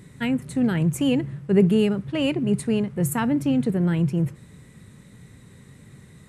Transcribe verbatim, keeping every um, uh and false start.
ninth to nineteenth, with the game played between the seventeenth to the nineteenth.